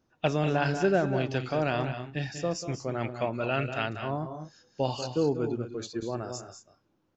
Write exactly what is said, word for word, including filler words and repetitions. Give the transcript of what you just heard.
از آن لحظه در محیط کارم احساس می‌کنم کاملاً تنها، باخته و بدون پشتیبان هستم.